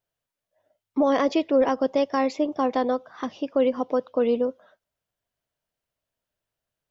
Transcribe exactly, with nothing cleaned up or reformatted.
মই আজি তোৰ আগতে কাৰচিং কাৰ্টানক সাক্ষী কৰি শপত কৰিলোঁ।